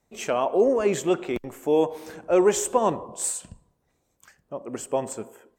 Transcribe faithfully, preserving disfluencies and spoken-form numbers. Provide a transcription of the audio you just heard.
are always looking for a response. Not the response of